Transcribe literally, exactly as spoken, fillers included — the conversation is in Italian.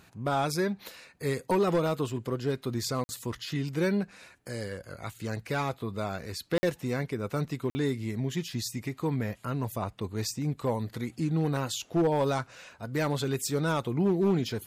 base. Eh, ho lavorato sul progetto di Sounds for Children, eh, affiancato da esperti e anche da tanti colleghi e musicisti che con me hanno fatto questi incontri in una scuola. Abbiamo selezionato, l'Unicef